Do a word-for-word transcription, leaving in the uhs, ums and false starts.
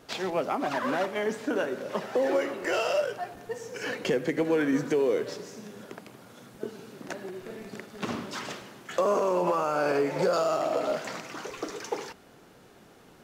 Sure was. I'm gonna have nightmares tonight, though. Oh my God. Can't pick up one of these doors. Oh my God.